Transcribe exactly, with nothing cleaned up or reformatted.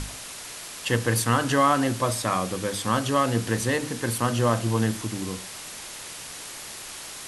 Cioè, personaggio A nel passato, personaggio A nel presente, personaggio A tipo nel futuro.